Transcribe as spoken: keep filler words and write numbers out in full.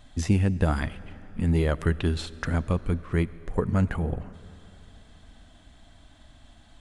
He had died in the effort to strap up a great portmanteau.